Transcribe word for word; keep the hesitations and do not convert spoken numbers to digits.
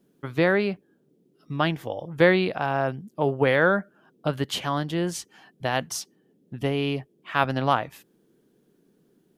very mindful, very uh, aware of the challenges that they have in their life.